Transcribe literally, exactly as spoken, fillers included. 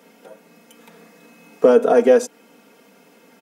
But I guess